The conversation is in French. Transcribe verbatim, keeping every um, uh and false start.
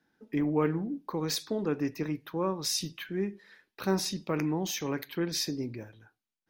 et Waalo correspondent à des territoires situés principalement sur l'actuel Sénégal.